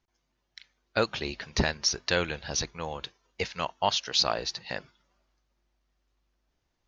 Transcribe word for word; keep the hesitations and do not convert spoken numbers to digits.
Oakley contends that Dolan has ignored, if not ostracized, him.